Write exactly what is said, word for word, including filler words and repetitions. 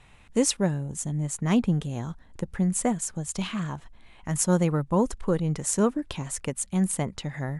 This rose and this nightingale the princess was to have, and so they were both put into silver caskets and sent to her.